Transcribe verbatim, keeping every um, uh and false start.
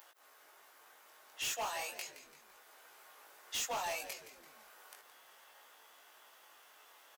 Schweig, Schweig.